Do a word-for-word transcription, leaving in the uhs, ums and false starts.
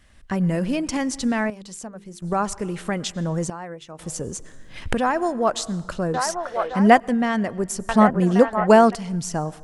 I know he intends to marry her to some of his rascally Frenchmen or his Irish officers, but I will watch them close and let the man that would supplant me look well to himself